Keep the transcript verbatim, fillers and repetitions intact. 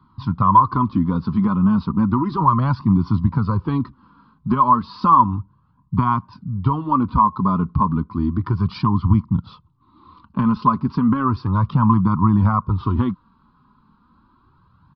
Mister Tom, I'll come to you guys if you got an answer. Man, the reason why I'm asking this is because I think there are some that don't want to talk about it publicly because it shows weakness. And it's like, it's embarrassing. I can't believe that really happened. So, hey,